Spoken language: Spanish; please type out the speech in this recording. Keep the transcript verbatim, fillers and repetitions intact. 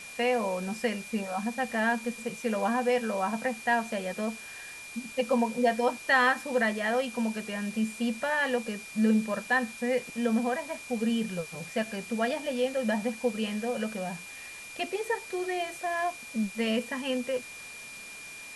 feo, no sé, si lo vas a sacar, que si, si lo vas a ver, lo vas a prestar, o sea, ya todo, eh, como ya todo está subrayado y como que te anticipa lo que, lo importante. Entonces, lo mejor es descubrirlo, o sea, que tú vayas leyendo y vas descubriendo lo que vas. ¿Qué piensas tú de esa, de esa gente